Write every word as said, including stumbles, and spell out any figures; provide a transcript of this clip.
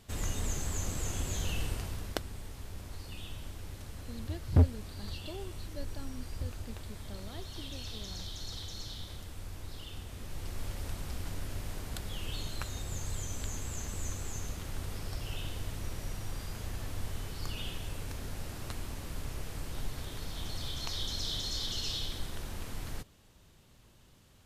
Узбек салют, а что у тебя там стоят, какие-то лайки бывают?